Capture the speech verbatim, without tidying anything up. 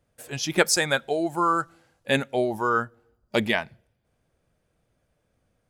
And she kept saying that over and over again.